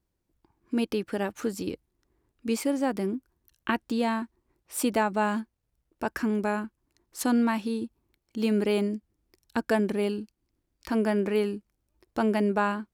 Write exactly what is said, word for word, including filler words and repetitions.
मेइतेइफोरा फुजियो, बिसोर जादों आटिया, सिदाबा, पाखांबा, सनमाही, लिमरेन, अकनरेल, थंगनरेल, पंगनबा।